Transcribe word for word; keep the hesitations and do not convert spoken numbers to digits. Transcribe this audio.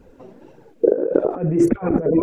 eh, a distanza, come